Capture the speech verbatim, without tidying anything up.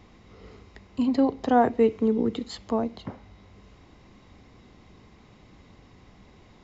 и до утра опять не будет спать